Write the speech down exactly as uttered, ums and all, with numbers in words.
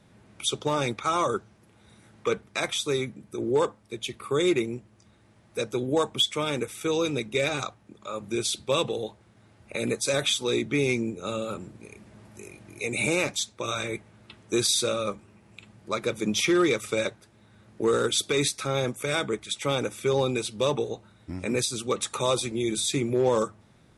supplying power, but actually the warp that you're creating, that the warp was trying to fill in the gap of this bubble, and it's actually being um, enhanced by this, uh, like a Venturi effect, where space-time fabric is trying to fill in this bubble, mm-hmm. and this is what's causing you to see more